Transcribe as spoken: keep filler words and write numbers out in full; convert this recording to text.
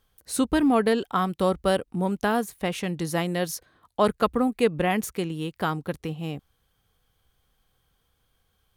Super model عام طور پر ممتاز fashion designers اور کپڑوں کے برانڈز کے لیے کام کرتے ہیں۔